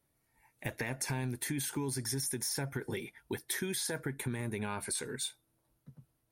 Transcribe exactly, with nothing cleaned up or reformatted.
At that time the two schools existed separately, with two separate commanding officers.